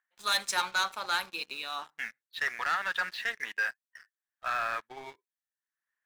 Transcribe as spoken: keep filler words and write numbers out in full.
Ulan camdan falan geliyor. Hı, şey Murat hocam şey miydi? Ee, bu